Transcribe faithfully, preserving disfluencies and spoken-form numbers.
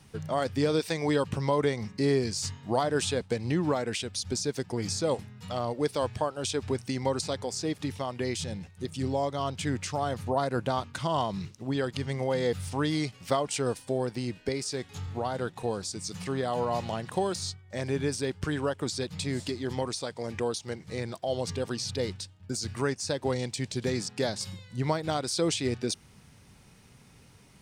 All right, the other thing we are promoting is ridership and new ridership specifically. So uh, with our partnership with the Motorcycle Safety Foundation, if you log on to triumph rider dot com, we are giving away a free voucher for the basic rider course. It's a three-hour online course, and it is a prerequisite to get your motorcycle endorsement in almost every state. This is a great segue into today's guest. You might not associate this